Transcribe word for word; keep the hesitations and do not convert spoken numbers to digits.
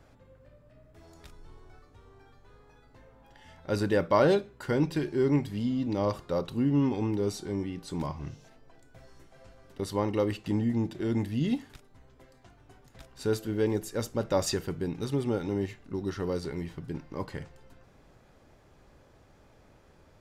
Also der Ball könnte irgendwie nach da drüben, um das irgendwie zu machen. Das waren, glaube ich, genügend irgendwie. Das heißt, wir werden jetzt erstmal das hier verbinden. Das müssen wir nämlich logischerweise irgendwie verbinden. Okay.